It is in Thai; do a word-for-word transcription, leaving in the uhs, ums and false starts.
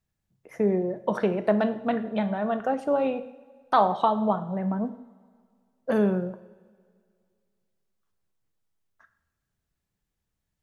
คือโอเคแต่มันมันอย่างน้อยมันก็ช่วยต่อความหวังเลยมั้งเออ